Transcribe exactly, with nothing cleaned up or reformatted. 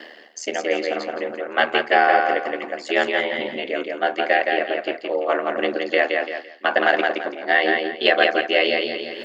Si no queréis, a lo mejor informática, telecomunicaciones, ingeniería automática y a partir de, o a lo mejor industrial, matemáticas también hay, y a partir de ahí